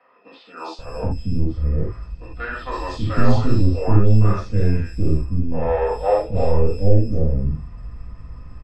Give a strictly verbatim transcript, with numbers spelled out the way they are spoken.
the zero pounds. But these are the salient points that he uh, outlined.